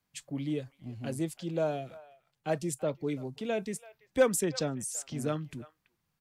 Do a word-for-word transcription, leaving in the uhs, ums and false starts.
chukulia mm-hmm. as if kila artist ako hivyo. Kila artist pia mse chance, sikiza mtu.